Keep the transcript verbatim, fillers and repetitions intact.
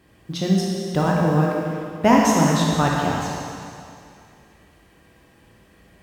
dot org backslash podcast.